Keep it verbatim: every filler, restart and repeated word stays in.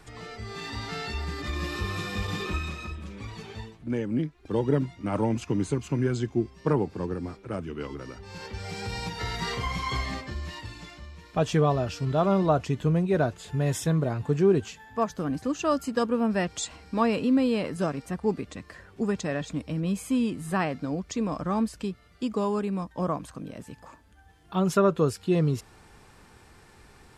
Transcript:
Dnevni program na romskom i srpskom jeziku prvog programa Radio Beograda. Pačivala Šundalan Lačitu Mengerat, Mesem Branko Đurić. Poštovani slušaoci, dobro vam veče. Moje ime je Zorica Kubiček. U večerašnjoj emisiji zajedno učimo romski i govorimo o romskom jeziku. Ansavatoski emisija.